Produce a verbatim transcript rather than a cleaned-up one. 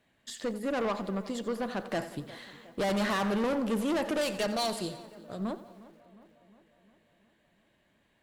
مش في جزيرة لوحده، مفيش جزر هتكفي. يعني هعمل لهم جزيرة كده يتجمعوا فيها، فاهمة؟